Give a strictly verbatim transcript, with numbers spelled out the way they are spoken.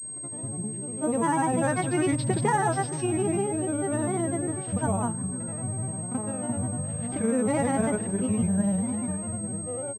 Let's reach the dusky far through every land.